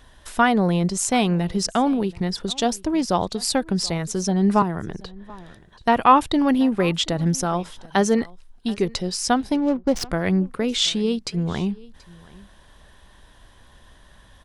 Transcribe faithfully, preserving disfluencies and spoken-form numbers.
finally into saying that his own weakness was just the result of circumstances and environment. That often when he raged at himself, as an egotist, something would whisper ingratiatingly,